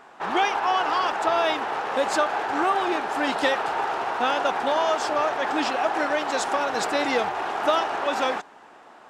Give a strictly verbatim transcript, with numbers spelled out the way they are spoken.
Right on half-time, it's a brilliant free kick, and applause from Alec McLeish and every Rangers fan in the stadium. That was out.